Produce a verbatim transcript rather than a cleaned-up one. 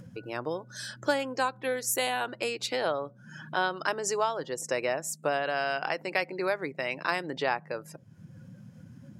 Gamble, playing Doctor Sam H. Hill. Um, I'm a zoologist, I guess, but uh, I think I can do everything. I am the Jack of